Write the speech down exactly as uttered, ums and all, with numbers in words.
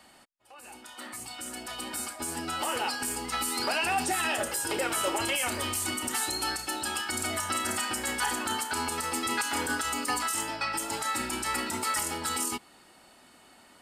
Hola. Buenas noches. Dígame, Juan mío.